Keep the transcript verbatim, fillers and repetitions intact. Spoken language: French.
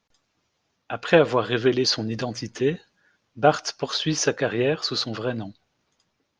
Après avoir révélé son identité, Bart poursuit sa carrière sous son vrai nom.